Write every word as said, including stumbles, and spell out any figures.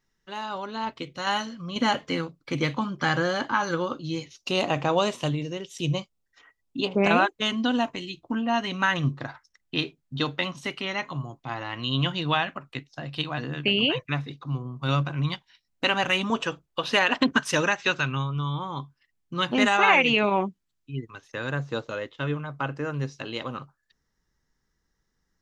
Hola, hola, ¿qué tal? Mira, te quería contar eh, algo y es que acabo de salir del cine y estaba Ok. viendo la película de Minecraft, que yo pensé que era como para niños igual, porque tú sabes que igual, bueno, Sí, Minecraft es como un juego para niños, pero me reí mucho, o sea, era demasiado graciosa, no, no, no ¿en esperaba eso serio? y demasiado graciosa. De hecho, había una parte donde salía, bueno,